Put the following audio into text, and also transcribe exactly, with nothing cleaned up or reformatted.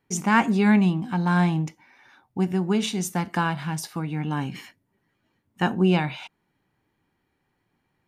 Is that yearning aligned with the wishes that God has for your life? That we are